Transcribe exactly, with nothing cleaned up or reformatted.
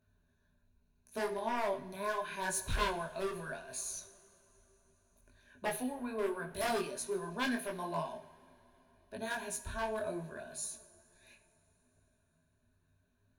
The law now has power over us. Before we were rebellious, we were running from the law, but now it has power over us.